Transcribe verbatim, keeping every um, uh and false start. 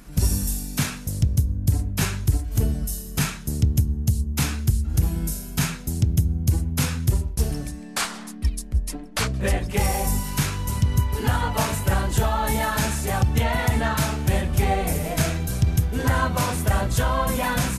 Perché la vostra gioia sia piena, perché la vostra gioia